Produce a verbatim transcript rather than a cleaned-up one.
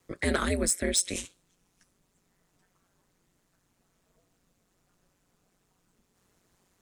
and I was thirsty.